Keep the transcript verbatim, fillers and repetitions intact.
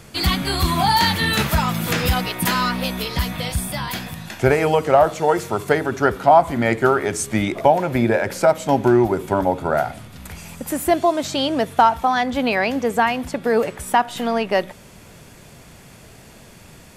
Today, a look at our choice for favorite drip coffee maker. It's the Bonavita Exceptional Brew with Thermal Carafe. It's a simple machine with thoughtful engineering designed to brew exceptionally good